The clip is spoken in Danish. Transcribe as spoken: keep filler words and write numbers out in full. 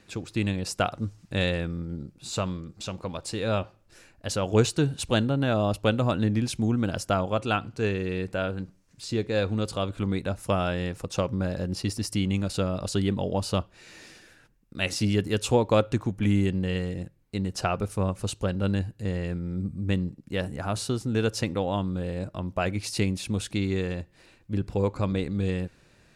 to stigninger i starten, øh, som, som kommer til at altså, ryste sprinterne og sprinterholdene en lille smule, men altså, der er jo ret langt, øh, der er cirka et hundrede og tredive kilometer fra, øh, fra toppen af, af den sidste stigning, og så, og så hjem over, så man kan sige, jeg, jeg tror godt, det kunne blive en, øh, en etape for, for sprinterne, øh, men ja, jeg har også siddet sådan lidt og tænkt over, om, øh, om Bike Exchange måske øh, ville prøve at komme af med